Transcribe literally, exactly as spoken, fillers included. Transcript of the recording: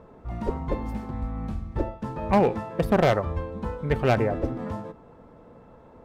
Oh, esto es raro, dijo el Ariado.